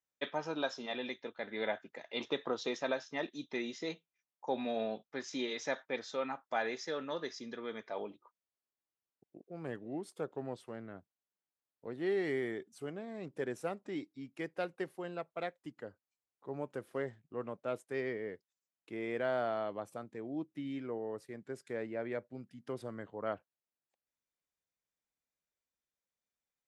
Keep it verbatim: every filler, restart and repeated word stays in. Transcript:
le pasas la señal electrocardiográfica. Él te procesa la señal y te dice como, pues, si esa persona padece o no de síndrome metabólico. Uh, me gusta cómo suena. Oye, suena interesante. ¿Y y qué tal te fue en la práctica? ¿Cómo te fue? ¿Lo notaste que era bastante útil o sientes que ahí había puntitos a mejorar?